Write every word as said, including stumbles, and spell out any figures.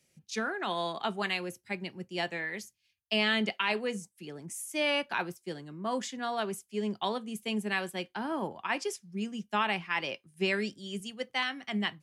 journal of when I was pregnant with the others. And I was feeling sick. I was feeling emotional. I was feeling all of these things. And I was like, oh, I just really thought I had it very easy with them and that